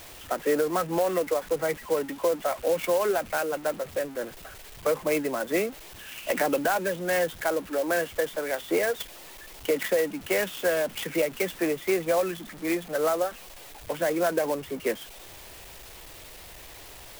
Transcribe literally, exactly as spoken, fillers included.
στα Steelers μας. Μόνο του αυτό θα έχει χωρητικότητα όσο όλα τα άλλα data center που έχουμε ήδη μαζί. Εκατοντάδες νέες καλοπληρωμένες θέσεις εργασίας και εξαιρετικές ε, ψηφιακές υπηρεσίες για όλες τις επιχειρήσεις στην Ελλάδα ώστε να γίνουν ανταγωνιστικές.